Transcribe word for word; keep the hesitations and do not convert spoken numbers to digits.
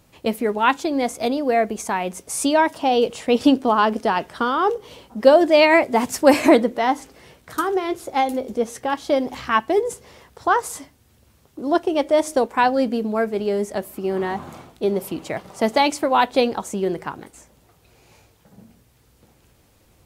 If you're watching this anywhere besides C R K trading blog dot com, go there. That's where the best comments and discussion happens. Plus, looking at this, there'll probably be more videos of Fiona in the future. So thanks for watching. I'll see you in the comments.